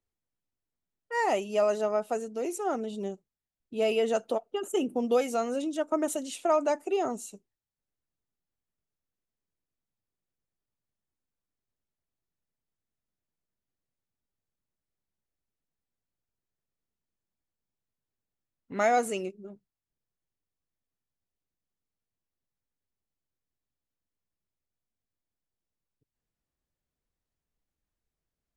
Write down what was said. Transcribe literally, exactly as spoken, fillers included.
É, e ela já vai fazer dois anos, né? E aí eu já tô aqui assim, com dois anos a gente já começa a desfraldar a criança. Maiorzinho, né?